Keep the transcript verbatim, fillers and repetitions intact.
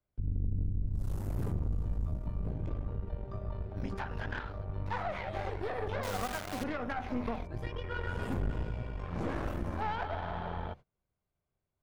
見たんだな。分かってくれよな、君も。うさぎ殿。